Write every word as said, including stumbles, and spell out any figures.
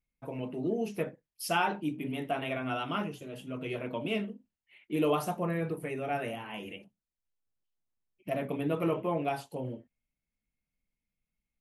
como tú guste, sal y pimienta negra nada más, eso es lo que yo recomiendo. Y lo vas a poner en tu freidora de aire. Te recomiendo que lo pongas con